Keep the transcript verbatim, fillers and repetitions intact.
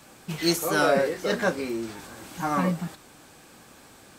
is uh, erkaki tha